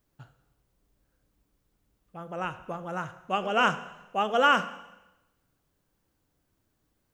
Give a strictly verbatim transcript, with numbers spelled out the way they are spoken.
วางปะล่ะวางปะล่ะวางปะล่ะวางปะล่ะ